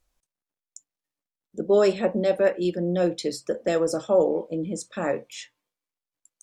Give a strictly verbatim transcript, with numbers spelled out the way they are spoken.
The boy had never even noticed that there was a hole in his pouch.